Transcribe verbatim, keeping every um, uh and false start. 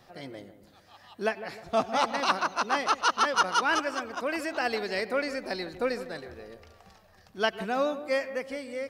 कहीं नहीं लग नहीं नहीं नहीं नहीं भगवान के संग थोड़ी सी ताली बजाइए थोड़ी सी ताली बजाइए थोड़ी सी ताली बजाइए। लखनऊ के देखिए ये